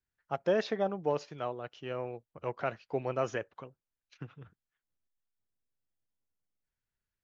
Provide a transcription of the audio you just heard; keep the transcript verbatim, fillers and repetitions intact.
Até chegar no boss final lá, que é o, é o cara que comanda as épocas.